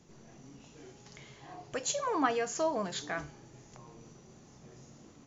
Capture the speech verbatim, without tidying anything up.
почему мое солнышко